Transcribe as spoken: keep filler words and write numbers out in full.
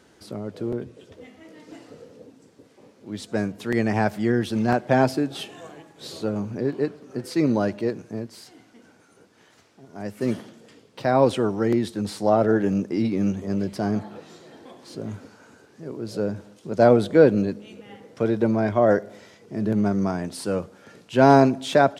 Sorry to it. We spent three and a half years in that passage, so it, it, it seemed like it. It's, I think cows were raised and slaughtered and eaten in the time. So it was, uh, but that was good, and it put it in my heart and in my mind. So John chapter